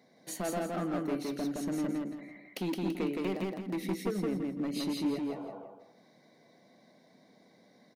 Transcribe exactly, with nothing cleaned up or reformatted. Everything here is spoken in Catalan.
Pensava el mateix pensament. Qui hi caiguera difícilment n'eixiria.